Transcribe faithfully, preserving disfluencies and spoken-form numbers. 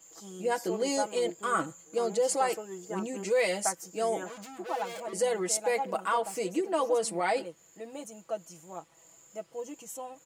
You have to live in honor. You know, just like when you dress, you know, is that a respectable outfit? You know what's right.